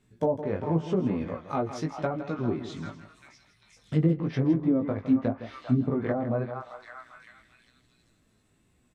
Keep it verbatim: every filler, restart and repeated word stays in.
poker rossonero al settantaduesimo. Ed eccoci all'ultima partita in programma